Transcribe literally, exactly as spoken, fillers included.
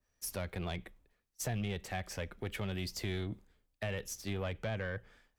stuck and like send me a text like, which one of these two edits do you like better?